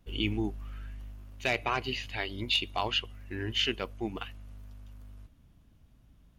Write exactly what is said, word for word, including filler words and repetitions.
一幕在巴基斯坦引起保守人士的不满。